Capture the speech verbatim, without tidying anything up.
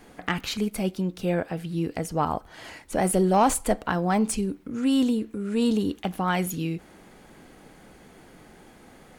actually taking care of you as well. So as a last tip, I want to really, really advise you